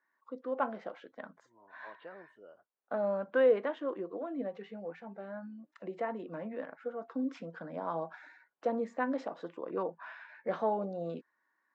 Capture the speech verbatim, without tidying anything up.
会多半个小时这样子。哦哦，这样子。嗯，对，但是有个问题呢，就是因为我上班离家里蛮远，所以说通勤可能要将近三个小时左右，然后你